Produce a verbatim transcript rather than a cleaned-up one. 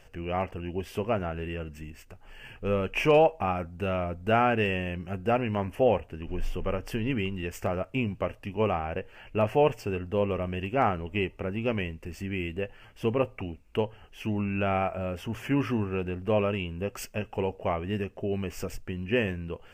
più che altro di questo canale rialzista. Uh, ciò ad, a, dare, a darmi manforte di queste operazioni di vendita è stata in particolare la forza del dollaro americano, che praticamente si vede soprattutto sulla, uh, sul future del dollar index. Eccolo qua, vedete come sta spingendo